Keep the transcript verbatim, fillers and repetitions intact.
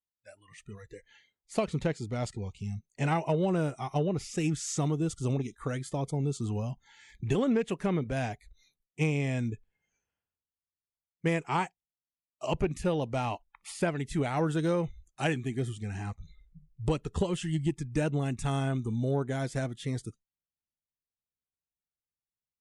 that little spiel right there. Let's talk some Texas basketball, Cam. And I, I want to I want to save some of this because I want to get Craig's thoughts on this as well. Dillon Mitchell coming back, and man, I up until about seventy-two hours ago, I didn't think this was going to happen. But the closer you get to deadline time, the more guys have a chance to